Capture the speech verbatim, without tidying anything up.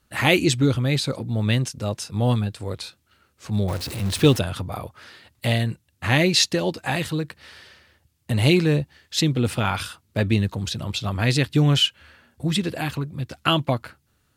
Hij is burgemeester op het moment dat Mohammed wordt vermoord in het speeltuingebouw. En hij stelt eigenlijk een hele simpele vraag bij binnenkomst in Amsterdam. Hij zegt, jongens, hoe zit het eigenlijk met de aanpak